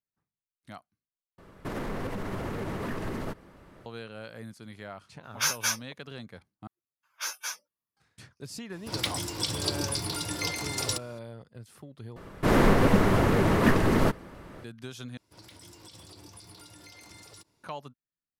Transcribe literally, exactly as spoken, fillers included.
Ja. Alweer uh, eenentwintig jaar. Ja. Mag zelfs in Amerika drinken. Huh? Dat zie je er niet aan. Uh, uh, het voelt heel... Dit dus een heel... Ik ga altijd...